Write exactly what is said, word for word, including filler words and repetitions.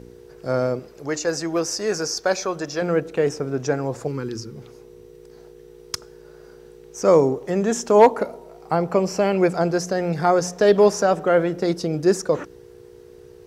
uh, which, as you will see, is a special degenerate case of the general formalism. So, in this talk, I'm concerned with understanding how a stable self-gravitating disk